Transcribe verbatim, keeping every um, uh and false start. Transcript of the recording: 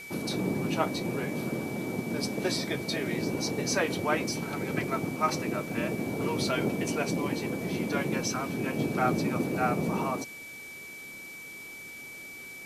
retracting roof. This, this is good for two reasons. It saves weight having a big lump of plastic up here, and also it's less noisy because you don't get sound from the engine bouncing up and down for hard